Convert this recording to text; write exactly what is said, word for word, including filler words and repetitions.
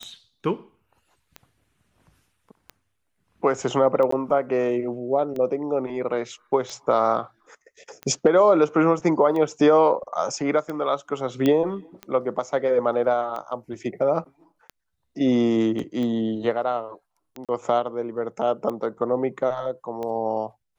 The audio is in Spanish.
¿Tú? Pues es una pregunta que igual no tengo ni respuesta. Espero en los próximos cinco años, tío, a seguir haciendo las cosas bien, lo que pasa que de manera amplificada y, y llegar a gozar de libertad tanto económica como